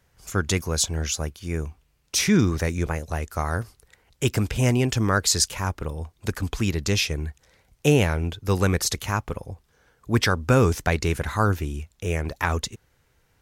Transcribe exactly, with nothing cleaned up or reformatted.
for Dig listeners like you. Two that you might like are A Companion to Marx's Capital, the complete edition, and The Limits to Capital, which are both by David Harvey and out.